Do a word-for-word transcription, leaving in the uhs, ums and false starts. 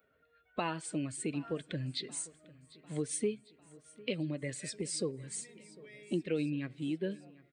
passam a ser importantes. Você é uma dessas pessoas. Entrou em minha vida